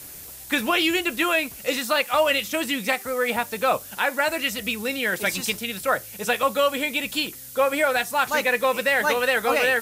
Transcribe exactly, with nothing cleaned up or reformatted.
Because what you end up doing is just like, oh, and it shows you exactly where you have to go. I'd rather just it be linear so it's I can just, continue the story. It's like, oh, go over here and get a key. Go over here. Oh, that's locked. Like, so you gotta go over there. Like, go over there. Go okay. over there.